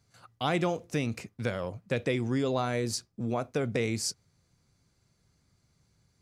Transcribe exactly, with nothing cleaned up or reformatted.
I don't think, though, that they realize what their base